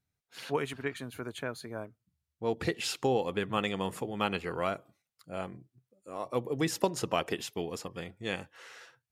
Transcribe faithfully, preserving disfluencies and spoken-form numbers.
What is your predictions for the Chelsea game? Well, Pitch Sport have been running them on Football Manager, right? Um, are we sponsored by Pitch Sport or something? Yeah.